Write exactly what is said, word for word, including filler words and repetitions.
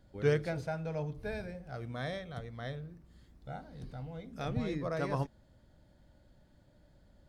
Estoy descansándolos ustedes, Abimael, Abimael, ¿verdad? Y estamos ahí, estamos ahí por ahí.